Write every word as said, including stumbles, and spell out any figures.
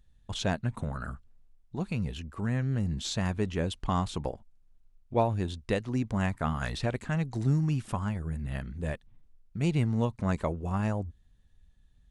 sat in a corner, looking as grim and savage as possible, while his deadly black eyes had a kind of gloomy fire in them that made him look like a wild